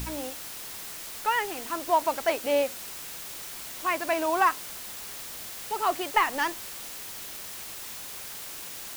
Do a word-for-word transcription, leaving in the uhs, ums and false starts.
อันนี้ก็เห็นทำตัวปกติดีใครจะไปรู้ล่ะว่าเขาคิดแบบนั้น